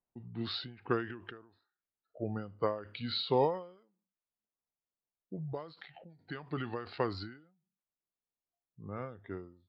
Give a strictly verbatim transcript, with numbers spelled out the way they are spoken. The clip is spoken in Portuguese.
do síndico aí que eu quero comentar aqui só o básico que com o tempo ele vai fazer, né? Que